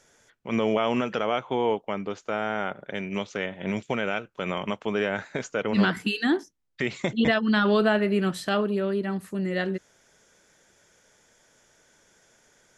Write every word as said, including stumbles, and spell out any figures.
Cuando va uno al trabajo o cuando está en, no sé, en un funeral, pues no, no podría estar ¿Te uno. imaginas Sí, ir a una boda de dinosaurio, ir a un funeral de...